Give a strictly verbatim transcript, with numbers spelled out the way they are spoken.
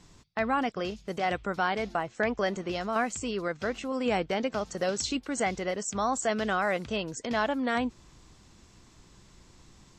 Ironically, the data provided by Franklin to the M R C were virtually identical to those she presented at a small seminar in Kings in autumn nineteen